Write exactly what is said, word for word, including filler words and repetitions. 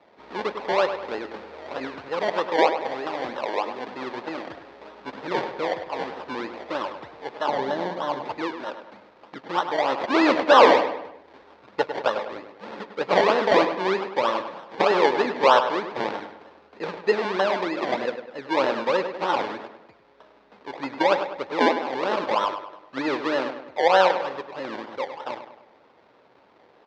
In the course, please, when whatever brought the land on will be within it. You cannot build on smooth stone. If thou land on smoothness, you cannot go on smooth stone. Difficulty. If thou land on smooth ground, why will these rocks return? If then landing on it again breaks powers, if we watch the building around block, we again oil and depend on